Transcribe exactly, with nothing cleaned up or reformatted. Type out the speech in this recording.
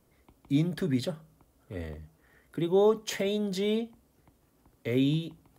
into b죠. 예. 그리고 change A